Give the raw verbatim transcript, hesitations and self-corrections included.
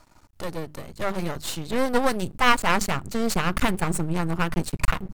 对对对，就很有趣。就是如果你大家想要想，就是想要看长什么样的话，可以去看。